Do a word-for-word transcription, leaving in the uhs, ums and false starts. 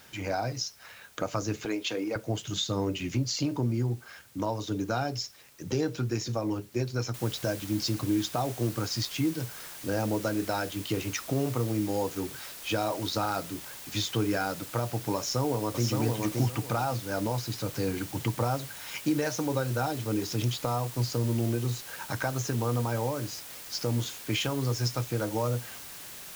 de reais para fazer frente aí à construção de vinte e cinco mil novas unidades. Dentro desse valor, dentro dessa quantidade de vinte e cinco mil está o compra assistida, né, a modalidade em que a gente compra um imóvel já usado, vistoriado para a população, é um atendimento de curto prazo, é a nossa estratégia de curto prazo. E nessa modalidade, Vanessa, a gente está alcançando números a cada semana maiores. Estamos, fechamos na sexta-feira agora